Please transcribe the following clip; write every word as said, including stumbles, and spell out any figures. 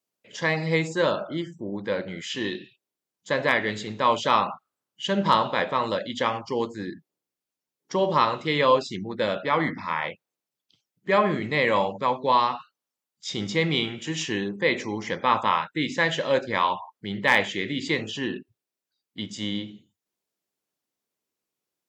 穿黑色衣服的女士站在人行道上，身旁摆放了一张桌子，桌旁贴有醒目的标语牌，标语内容包括请签名支持废除选罢法第三十二条明代学历限制，以及